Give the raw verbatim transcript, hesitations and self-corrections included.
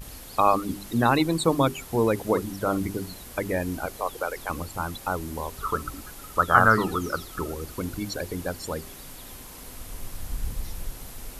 Um, not even so much for like what he's done, because again, I've talked about it countless times. I love Twin Peaks. Like I, I absolutely adore Twin Peaks. I think that's like